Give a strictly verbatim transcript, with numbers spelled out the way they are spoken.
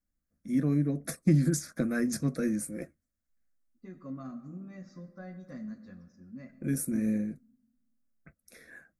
いろいろって言うしかない状態ですね。っていうかまあ、文明相対みたいになっちゃいますよね。ですね。